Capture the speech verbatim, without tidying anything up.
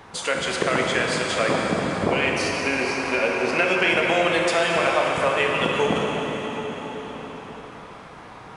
Stretchers, carry chairs, such like, but it's, there's, there's never been a moment in time where I haven't felt able to cope.